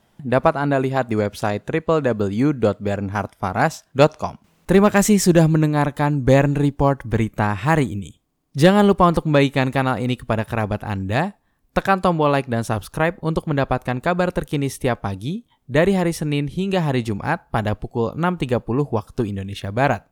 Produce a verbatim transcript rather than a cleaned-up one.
dapat Anda lihat di website w w w dot bernhard faras dot com. Terima kasih sudah mendengarkan Bern Report berita hari ini. Jangan lupa untuk membagikan kanal ini kepada kerabat Anda, tekan tombol like dan subscribe untuk mendapatkan kabar terkini setiap pagi dari hari Senin hingga hari Jumat pada pukul enam tiga puluh waktu Indonesia Barat.